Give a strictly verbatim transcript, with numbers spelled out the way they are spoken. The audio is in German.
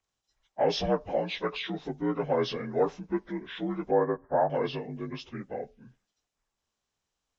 Außerhalb Braunschweigs schuf er Bürgerhäuser in Wolfenbüttel, Schulgebäude, Pfarrhäuser und Industriebauten.